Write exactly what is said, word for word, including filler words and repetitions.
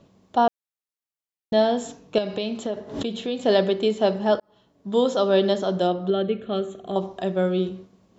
Awareness campaigns featuring celebrities have helped boost awareness of the bloody cost of ivory.